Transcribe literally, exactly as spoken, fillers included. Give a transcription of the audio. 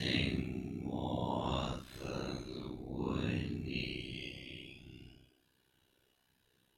nothing more than winning.